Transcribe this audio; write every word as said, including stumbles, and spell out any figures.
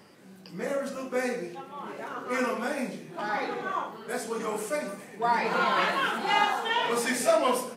Mary's little baby in a manger. Right. That's where your faith is. Right. But see, some of us